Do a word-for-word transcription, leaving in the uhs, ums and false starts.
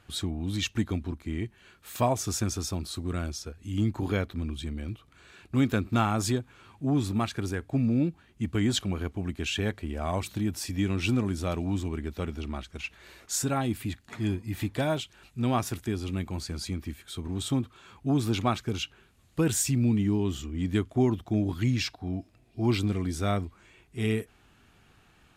o seu uso e explicam porquê, falsa sensação de segurança e incorreto manuseamento. No entanto, na Ásia, o uso de máscaras é comum e países como a República Checa e a Áustria decidiram generalizar o uso obrigatório das máscaras. Será eficaz? Não há certezas nem consenso científico sobre o assunto. O uso das máscaras parcimonioso e de acordo com o risco ou generalizado é